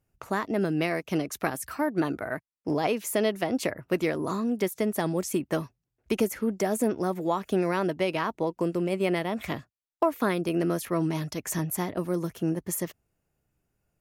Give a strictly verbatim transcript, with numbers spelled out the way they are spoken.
Platinum American Express card member, life's an adventure with your long-distance amorcito. Because who doesn't love walking around the Big Apple con tu media naranja? Or finding the most romantic sunset overlooking the Pacific?